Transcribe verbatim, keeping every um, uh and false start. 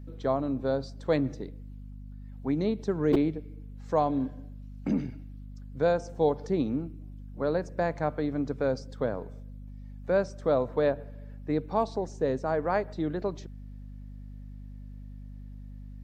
John and verse twenty. We need to read from verse fourteen. Well, let's back up even to verse twelve. Verse twelve, where the apostle says, I write to you, little children,